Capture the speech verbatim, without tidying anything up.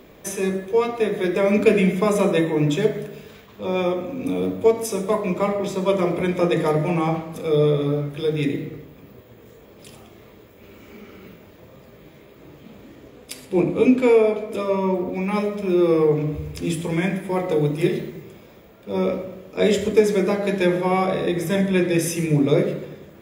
Se poate vedea încă din faza de concept, pot să fac un calcul să văd amprenta de carbon a clădirii. Bun, încă un alt instrument foarte util. Aici puteți vedea câteva exemple de simulări